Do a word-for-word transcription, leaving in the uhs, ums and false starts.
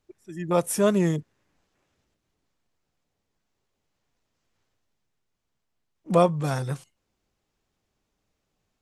queste situazioni, va bene.